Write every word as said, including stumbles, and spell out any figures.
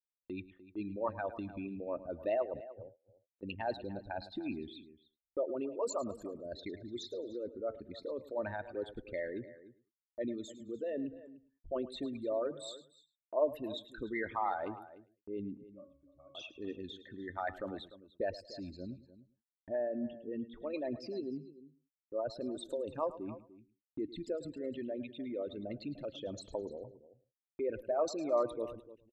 being more healthy, being more available than he has been the past two years. But when he was on the field last year, he was still really productive. He still had four and a half yards per carry, and he was within zero point two yards of his career high in his career high from his best season. And in twenty nineteen, the last time he was fully healthy, he had two thousand three hundred ninety-two yards and nineteen touchdowns total. He had one thousand yards both